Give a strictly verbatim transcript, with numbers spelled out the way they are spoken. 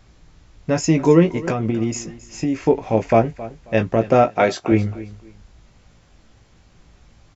Nasi Goreng Ikan Bilis Seafood Hor Fun and Prata Ice Cream